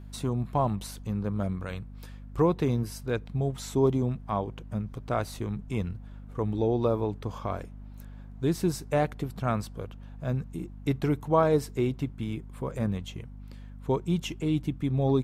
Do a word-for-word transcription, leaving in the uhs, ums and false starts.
calcium pumps in the membrane, proteins that move sodium out and potassium in from low level to high. This is active transport, and it requires A T P for energy. For each A T P molecule